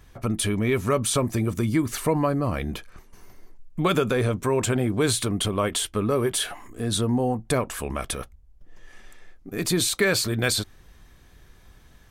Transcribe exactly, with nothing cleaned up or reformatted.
happened to me have rubbed something of the youth from my mind. Whether they have brought any wisdom to light below it is a more doubtful matter. It is scarcely necessary